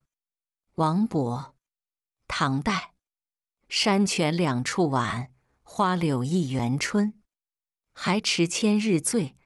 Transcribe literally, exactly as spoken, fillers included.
王勃，唐代。山泉两处晚，花柳一园春。还持千日醉，